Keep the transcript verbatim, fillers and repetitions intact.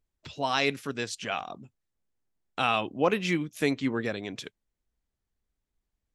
applied for this job, uh, what did you think you were getting into?